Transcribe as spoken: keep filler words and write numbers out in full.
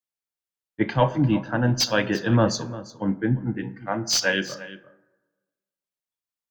Wir kaufen die Tannenzweige immer so und binden den Kranz selber.